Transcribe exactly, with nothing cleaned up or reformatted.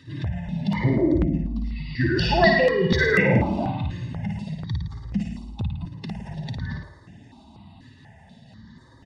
Triple kill!